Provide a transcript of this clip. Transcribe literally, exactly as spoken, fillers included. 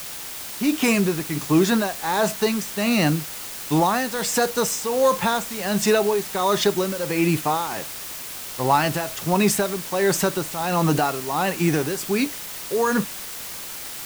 He came to the conclusion that as things stand, the Lions are set to soar past the N C double A scholarship limit of eighty-five. The Lions have twenty-seven players set to sign on the dotted line either this week or in